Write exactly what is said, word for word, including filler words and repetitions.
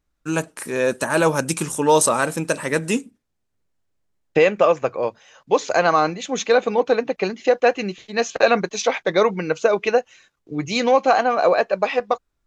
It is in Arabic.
يقول لك آه، تعالى وهديك الخلاصه، عارف انت الحاجات دي. فهمت قصدك اه. بص انا ما عنديش مشكله في النقطه اللي انت اتكلمت فيها بتاعت ان في ناس فعلا بتشرح تجارب من نفسها وكده، ودي نقطه انا اوقات بحب